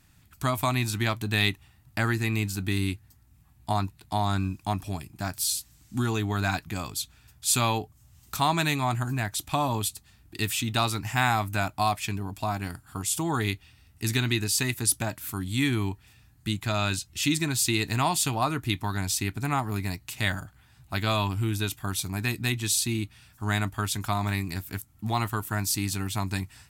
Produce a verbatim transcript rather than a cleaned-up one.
Profile needs to be up to date. Everything needs to be on on on point. That's really where that goes. So commenting on her next post, if she doesn't have that option to reply to her story, is going to be the safest bet for you, because she's going to see it, and also other people are going to see it, but they're not really going to care. Like, oh, who's this person? Like, they, they just see a random person commenting. If, if one of her friends sees it or something,